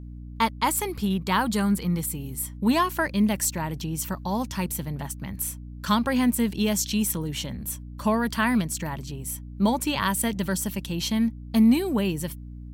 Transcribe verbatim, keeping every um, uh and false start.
At S and P Dow Jones Indices, we offer index strategies for all types of investments, comprehensive E S G solutions, core retirement strategies, multi-asset diversification, and new ways of